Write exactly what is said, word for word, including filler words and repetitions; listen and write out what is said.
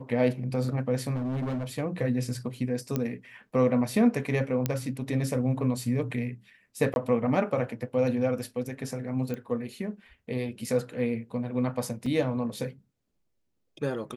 que hay. Entonces me parece una muy buena opción que hayas escogido esto de programación. Te quería preguntar si tú tienes algún conocido que sepa programar para que te pueda ayudar después de que salgamos del colegio, eh, quizás eh, con alguna pasantía o no lo sé. Claro,